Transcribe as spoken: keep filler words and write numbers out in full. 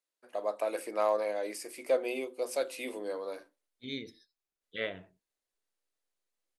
Pra batalha final, né? Aí você fica meio cansativo mesmo, né? Isso. É.